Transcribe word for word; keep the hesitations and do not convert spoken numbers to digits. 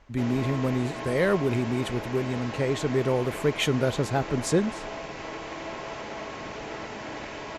be meeting when he's there? Will he meet with William and Kate amid all the friction that has happened since?